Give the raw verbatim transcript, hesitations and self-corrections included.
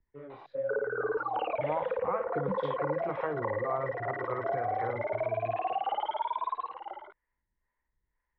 هي بس يعني ما قعدت بس إمكانياته حلوة، والله أعلم في حد جرب كده كلام.